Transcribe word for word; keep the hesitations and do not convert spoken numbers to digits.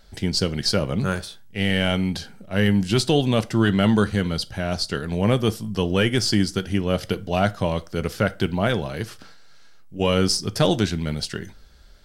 nineteen seventy-seven. Nice. And I'm just old enough to remember him as pastor. And one of the the legacies that he left at Blackhawk that affected my life was a television ministry.